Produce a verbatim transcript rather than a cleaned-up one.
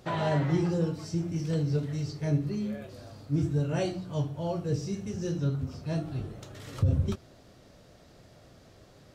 Uh, legal citizens of this country with the rights of all the citizens of this country. But